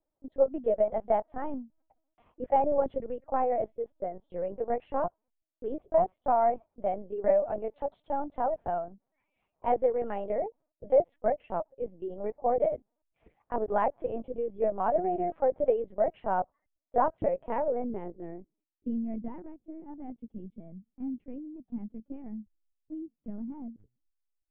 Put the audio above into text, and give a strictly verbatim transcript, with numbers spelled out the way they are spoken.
It will be given at that time. If anyone should require assistance during the workshop, please press star, then zero on your touchtone telephone. As a reminder, this workshop is being recorded. I would like to introduce your moderator for today's workshop, Doctor Carolyn Masner, Senior Director of Education and Training at Cancer Care. Please go ahead.